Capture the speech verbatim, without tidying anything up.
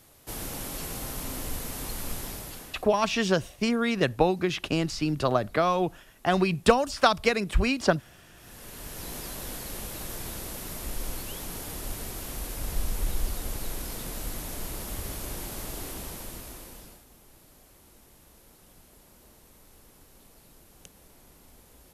Squashes a theory that Bogusz can't seem to let go, and we don't stop getting tweets on